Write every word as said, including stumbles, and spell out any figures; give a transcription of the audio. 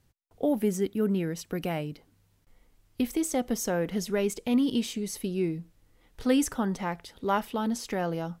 or visit your nearest brigade. If this episode has raised any issues for you, please contact Lifeline Australia